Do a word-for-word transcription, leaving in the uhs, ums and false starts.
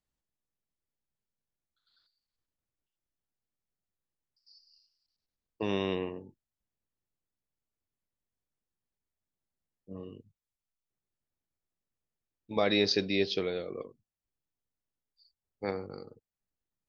음, 음, বাড়ি এসে দিয়ে চলে গেল। হ্যাঁ,